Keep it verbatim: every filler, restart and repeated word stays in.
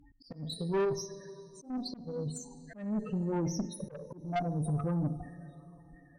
So much the worse, so much the worse. When you can really switch to good management and employment.